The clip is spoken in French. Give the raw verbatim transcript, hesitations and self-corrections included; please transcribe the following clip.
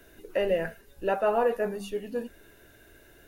L R : La parole est à Monsieur Ludovic.